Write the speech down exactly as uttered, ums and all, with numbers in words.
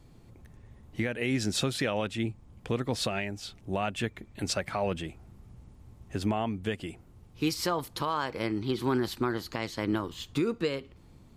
He got A's in sociology, political science, logic, and psychology. His mom, Vicky. He's self-taught, and he's one of the smartest guys I know. Stupid,